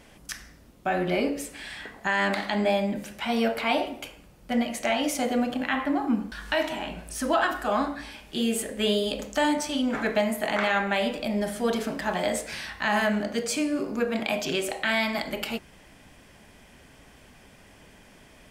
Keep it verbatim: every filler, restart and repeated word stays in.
bow loops, um, and then prepare your cake the next day, so then we can add them on. Okay, so what I've got is the thirteen ribbons that are now made in the four different colours, um, the two ribbon edges and the cake.